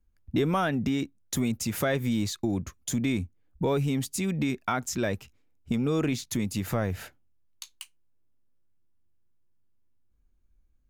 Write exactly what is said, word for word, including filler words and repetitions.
The man dey twenty-five years old today but him still dey act like him no reach twenty-five.